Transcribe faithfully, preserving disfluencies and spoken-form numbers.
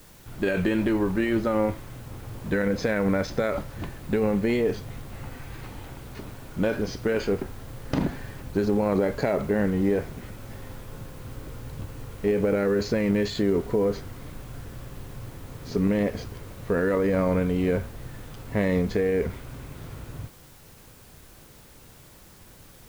that I didn't do reviews on during the time when I stopped doing vids. Nothing special, just the ones I copped during the year. Everybody already seen this shoe, of course. Cement for early on in the year. Hang tag.